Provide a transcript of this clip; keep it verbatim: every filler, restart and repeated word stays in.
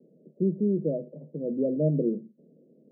Sí, sí, casi me olvidé el nombre.